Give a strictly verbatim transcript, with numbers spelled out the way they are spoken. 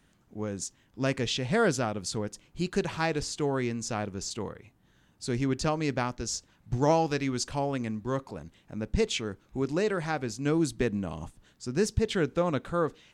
was like a Scheherazade of sorts. He could hide a story inside of a story. So he would tell me about this brawl that he was calling in Brooklyn, and the pitcher, who would later have his nose bitten off. So this pitcher had thrown a curve,